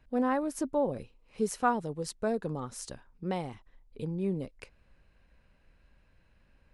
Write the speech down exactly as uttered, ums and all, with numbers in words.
When I was a boy, his father was burgomaster, mayor, in Munich.